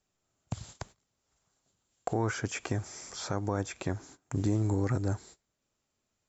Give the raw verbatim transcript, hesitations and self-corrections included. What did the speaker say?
кошечки собачки день города